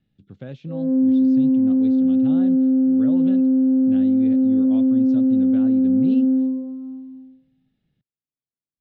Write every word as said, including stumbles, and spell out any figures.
You're professional, you're succinct, you're not wasting my time, you're relevant. Now you, you're offering something of value to me.